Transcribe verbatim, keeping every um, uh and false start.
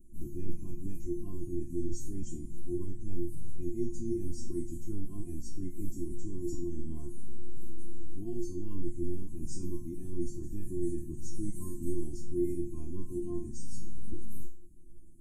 The Bangkok Metropolitan Administration, a Raipana, an A T M spray to turn Ong An Street into a tourist landmark. Walls along the canal and some of the alleys are decorated with street art murals created by local artists.